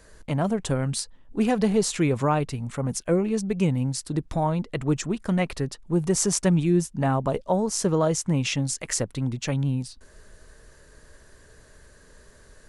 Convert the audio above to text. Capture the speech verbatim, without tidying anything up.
In other terms, we have the history of writing from its earliest beginnings to the point at which we connect it with the system used now by all civilized nations excepting the Chinese.